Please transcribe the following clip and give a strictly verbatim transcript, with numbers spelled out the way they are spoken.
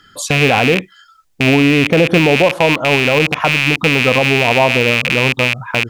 تسهِّل عليه، وكانت الموضوع fun أوي، لو أنت حابب ممكن نجرّبه مع بعض ل لو أنت حابب.